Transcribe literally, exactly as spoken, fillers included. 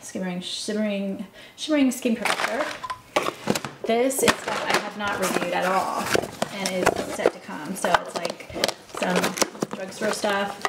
Shimmering, shimmering, shimmering skin protector. This is stuff I have not reviewed at all and is set to come. So it's like some drugstore stuff.